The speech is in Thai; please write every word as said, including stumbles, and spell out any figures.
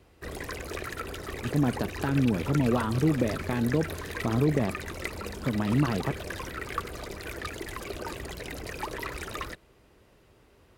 ก็มาจัดตั้งหน่วยเข้ามาวางรูปแบบการรบวางรูปแบบสมัยใหม่ครับ